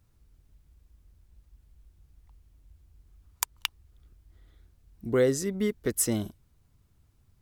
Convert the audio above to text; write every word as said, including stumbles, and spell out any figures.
Borɔdze bi petse .